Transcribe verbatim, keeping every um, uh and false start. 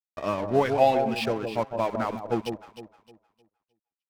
uh, Roy Hall on the show to talk about when I was coaching.